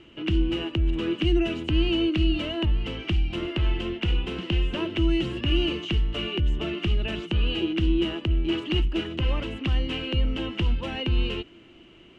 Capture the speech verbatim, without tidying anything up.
Твой день рождения, задуешь свечи ты в свой день рождения, и в сливках торт с малиновым вареньем.